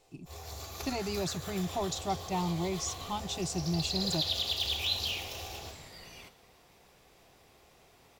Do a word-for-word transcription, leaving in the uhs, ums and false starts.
Today, the U S Supreme Court struck down race-conscious admissions at